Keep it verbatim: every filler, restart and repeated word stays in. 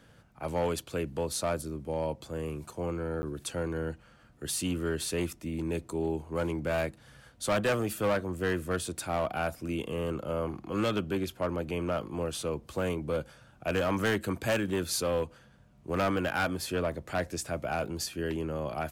I've always played both sides of the ball, playing corner, returner, receiver, safety, nickel, running back. So I definitely feel like I'm a very versatile athlete. And um, another biggest part of my game, not more so playing, but I, I'm very competitive. So when I'm in an atmosphere, like a practice type of atmosphere, you know, I